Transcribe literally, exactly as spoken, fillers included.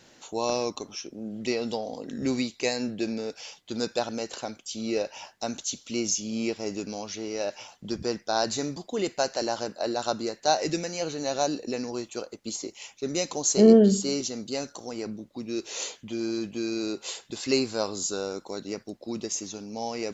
fois, comme je- dès- dans le week-end, de me, de me permettre un petit, euh, un petit plaisir et de manger euh, de belles pâtes. J'aime beaucoup les pâtes à l'ara- à l'arrabbiata et de manière générale la nourriture épicée. J'aime bien quand c'est Hmm. épicé, j'aime bien quand il y a beaucoup de, de, de, de flavors, euh, quoi. Il y a beaucoup d'assaisonnement, il y a